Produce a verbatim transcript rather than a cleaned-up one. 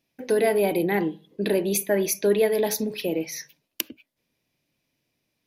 Directora de Arenal, revista de historia de las mujeres.